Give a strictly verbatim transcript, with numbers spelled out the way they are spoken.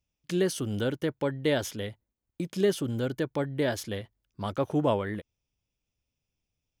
इतले सुंदर ते पड्डे आसले, इतले सुंदर ते पड्डे आसले, म्हाका खूब आवडले.